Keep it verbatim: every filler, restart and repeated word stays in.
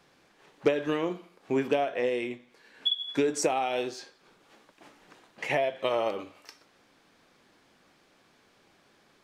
bedroom. We've got a good size cab, uh,